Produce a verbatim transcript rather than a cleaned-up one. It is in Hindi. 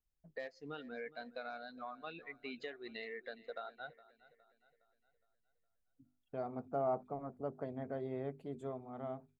डेसिमल में रिटर्न कराना है, नॉर्मल इंटीजर भी नहीं रिटर्न कराना है। क्या मतलब आपका मतलब कहने का ये है कि जो हमारा